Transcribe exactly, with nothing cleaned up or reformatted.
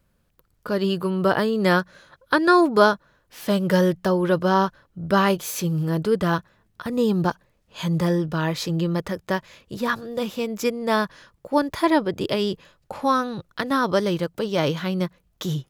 ꯀꯔꯤꯒꯨꯝꯕ ꯑꯩꯅ ꯑꯅꯧꯕ ꯐꯦꯡꯒꯜ ꯇꯧꯔꯕ ꯕꯥꯏꯛꯁꯤꯡ ꯑꯗꯨꯗ ꯑꯅꯦꯝꯕ ꯍꯦꯟꯗꯦꯜꯕꯥꯔꯁꯤꯡꯒꯤ ꯃꯊꯛꯇ ꯌꯥꯝꯅ ꯍꯦꯟꯖꯤꯟꯅ ꯀꯣꯟꯊꯔꯕꯗꯤ ꯑꯩ ꯈ꯭ꯋꯥꯡ ꯑꯅꯥꯕ ꯂꯩꯔꯛꯄ ꯌꯥꯏ ꯍꯥꯏꯅ ꯀꯤ꯫